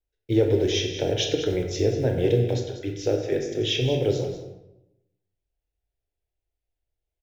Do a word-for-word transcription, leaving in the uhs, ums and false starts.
И я буду считать, что комитет намерен поступить соответствующим образом.